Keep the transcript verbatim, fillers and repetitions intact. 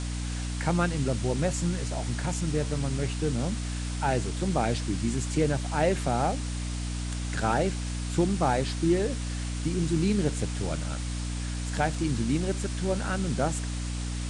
Kann man im Labor messen, ist auch ein Kassenwert, wenn man möchte. Ne? Also zum Beispiel, dieses T N F-Alpha greift zum Beispiel die Insulinrezeptoren an. Es greift die Insulinrezeptoren an und das